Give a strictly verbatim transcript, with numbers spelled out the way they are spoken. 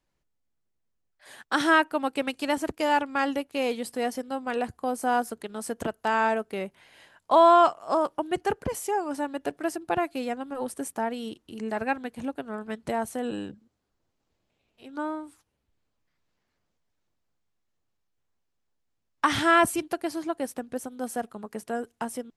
Ajá, como que me quiere hacer quedar mal de que yo estoy haciendo mal las cosas o que no sé tratar o que... O, o, o meter presión, o sea, meter presión para que ya no me guste estar y, y largarme, que es lo que normalmente hace el... Y no... Ajá, siento que eso es lo que está empezando a hacer, como que está haciendo